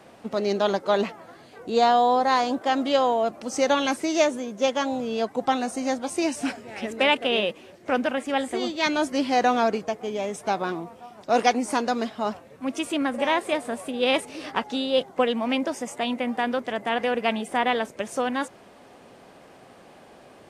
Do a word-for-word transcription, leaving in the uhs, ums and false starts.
poniendo la cola. Y ahora, en cambio, pusieron las sillas y llegan y ocupan las sillas vacías. Espera que pronto reciba la segunda. Sí, ya nos dijeron ahorita que ya estaban organizando mejor. Muchísimas gracias, así es. Aquí por el momento se está intentando tratar de organizar a las personas